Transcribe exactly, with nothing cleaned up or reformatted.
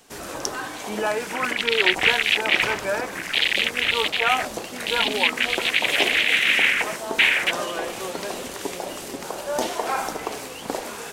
Il a évolué au Denver Nuggets, Minnesota Timberwolves.